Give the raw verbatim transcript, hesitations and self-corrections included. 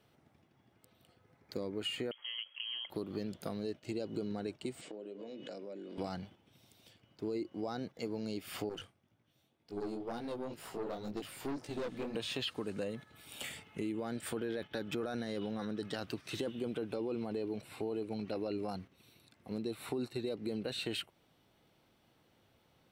তো অবশ্যই করবেন। তো আমাদের থ্রি আপ গেম মারে কি ফোর এবং ডাবল ওয়ান। তো এই ওয়ান এবং এই ফোর, তো এই ওয়ান এবং ফোর আমাদের ফুল থ্রি আপ গেমটা শেষ করে দেয়। এই ওয়ান ফোরের একটা জোড়া নেয় এবং আমাদের যেহেতু থ্রি আপ গেমটা ডবল মারে এবং ফোর এবং ডাবল ওয়ান আমাদের ফুল থ্রি আপ গেমটা শেষ